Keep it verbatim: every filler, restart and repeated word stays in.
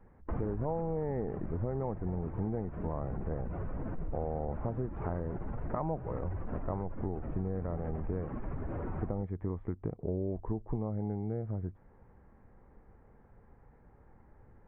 그 형의 이제 설명을 듣는 걸 굉장히 좋아하는데 어 사실 잘 까먹어요. 잘 까먹고 비네라는 게 그 당시에 들었을 때 오 그렇구나 했는데 사실